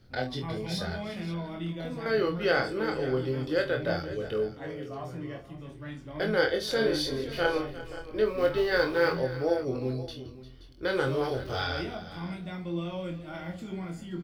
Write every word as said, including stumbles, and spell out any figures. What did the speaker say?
agye di nsa. Kuma yobi a na owodimdeɛ dada wɔda ogu. Ɛna ɛhyɛne sinitwa no ne mmɔden a na ɔbɔ wɔ mu nti na nano awo paa.